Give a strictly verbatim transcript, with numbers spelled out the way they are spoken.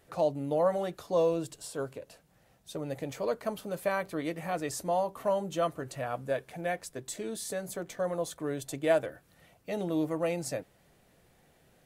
called normally closed circuit. So when the controller comes from the factory, it has a small chrome jumper tab that connects the two sensor terminal screws together in lieu of a rain sensor.